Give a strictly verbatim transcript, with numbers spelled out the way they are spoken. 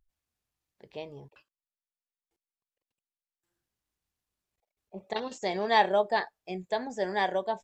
Pequeño. Estamos en una roca, estamos en una roca